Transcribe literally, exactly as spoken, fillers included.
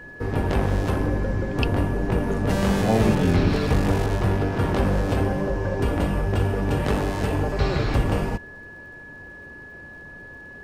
All we use.